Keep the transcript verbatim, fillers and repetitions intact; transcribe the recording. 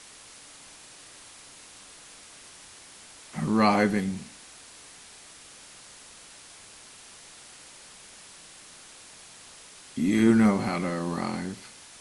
arriving you know how to arrive.